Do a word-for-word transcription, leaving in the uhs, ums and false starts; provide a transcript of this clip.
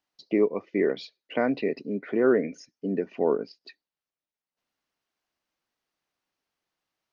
still affairs planted in clearings in the forest.